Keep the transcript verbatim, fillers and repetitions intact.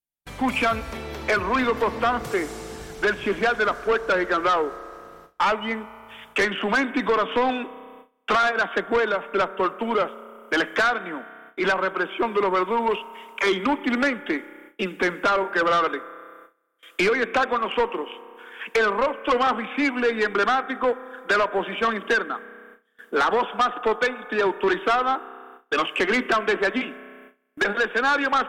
Escuchan el ruido constante del cierre de las puertas y candados. Alguien que en su mente y corazón trae las secuelas de las torturas, del escarnio y la represión de los verdugos que inútilmente intentaron quebrarle. Y hoy está con nosotros el rostro más visible y emblemático de la oposición interna, la voz más potente y autorizada de los que gritan desde allí, desde el escenario más